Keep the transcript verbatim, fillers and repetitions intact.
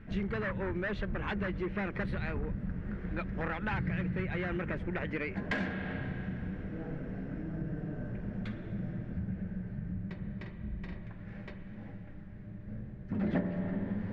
jinkada oo meesha barxadda jiifaan ka qoradhac ka xigtay ayaa markaas ku dhex jiray